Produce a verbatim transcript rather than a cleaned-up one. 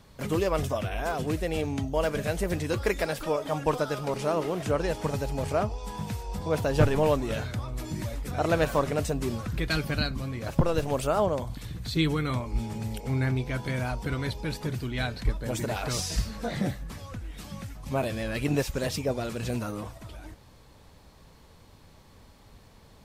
Tertúlia abans d'hora, eh? Avui tenim bona presència, fins i tot crec que han, que han portat esmorzar alguns. Jordi, has portat esmorzar? Com estàs, Jordi? Molt bon dia. Bon dia. Parla més fort, que no et sentim. Què tal, Ferran? Bon dia. Has portat esmorzar o no? Sí, bueno, una mica per a, però més pels tertulians que pel director. Ostres! Mare meva, quin despreci cap al presentador.